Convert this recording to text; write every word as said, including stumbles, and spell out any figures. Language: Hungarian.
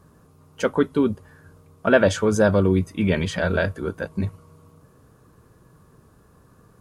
Csak hogy tudd, a leves hozzávalóit igenis el lehet ültetni.